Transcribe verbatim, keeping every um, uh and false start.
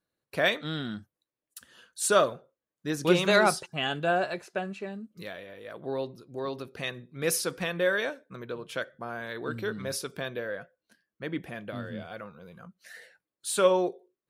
Okay. Mm. So this was game there was... a Panda expansion? Yeah, yeah, yeah. World, World of Pan, Mists of Pandaria. Let me double check my work mm-hmm. here. Mists of Pandaria, maybe Pandaria. Mm-hmm. I don't really know. So